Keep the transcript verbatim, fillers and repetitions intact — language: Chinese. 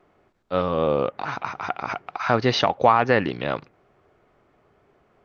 呃，还还还还有些小瓜在里面。